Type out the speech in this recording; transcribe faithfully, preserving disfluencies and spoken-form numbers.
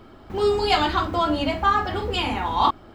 มึงมึงอย่ามาทำตัวงี้ได้ป้าเป็นลูกแง่หรอ